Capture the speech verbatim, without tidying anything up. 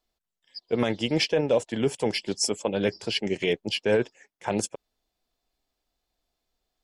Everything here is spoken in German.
Wenn man Gegenstände auf die Lüftungsstütze von elektrischen Geräten stellt, kann es